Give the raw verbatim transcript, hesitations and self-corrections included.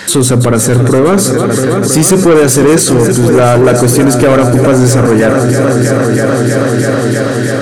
O sea, para hacer pruebas, sí se puede hacer eso. Pues la, la cuestión es que ahora ocupas desarrollar.